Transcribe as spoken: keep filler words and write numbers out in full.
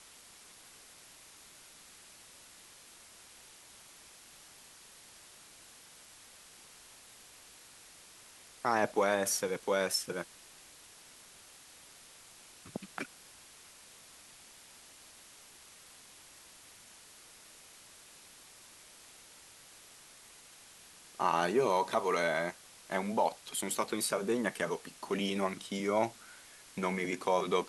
Ah, eh, può essere, può essere. Ah, io, cavolo, è, è un botto. Sono stato in Sardegna che ero piccolino anch'io, non mi ricordo